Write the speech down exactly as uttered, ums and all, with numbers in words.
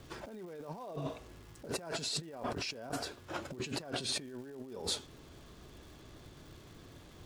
Anyway, the hub attaches to the output shaft, which attaches to your rear wheels.